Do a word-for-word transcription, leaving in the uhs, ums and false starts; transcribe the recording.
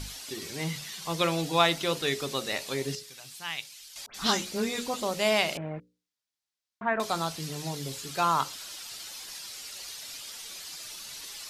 っていうね。まあ、これもご愛嬌ということでお許しください。はい、ということで、えー、入ろうかなというふうに思うんですが、